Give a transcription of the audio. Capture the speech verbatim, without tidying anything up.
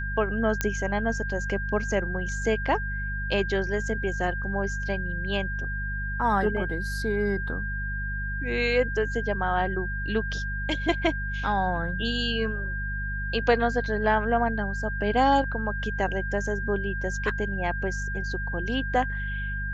por, nos dicen a nosotras que por ser muy seca, ellos les empieza a dar como estreñimiento. Ay, Tú le- pobrecito. Sí, entonces se llamaba Lu- Lucky. Ay, Y, mm, y pues nosotros la, lo mandamos a operar, como a quitarle todas esas bolitas que tenía pues en su colita.